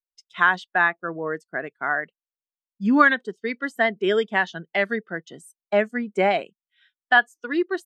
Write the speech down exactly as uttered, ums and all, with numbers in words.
cashback rewards credit card. You earn up to three percent daily cash on every purchase, every day. That's three percent